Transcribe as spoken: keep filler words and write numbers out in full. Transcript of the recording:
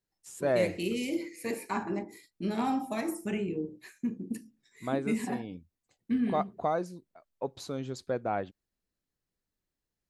Porque Certo. aqui, você sabe, né? Não faz frio. Mas assim, qua- Hum. quais opções de hospedagem?